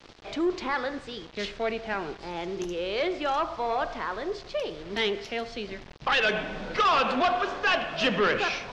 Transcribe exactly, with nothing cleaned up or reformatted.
Two talents each. Here's forty talents. And here's your four talents change. Thanks. Hail Caesar. By the gods, what was that gibberish?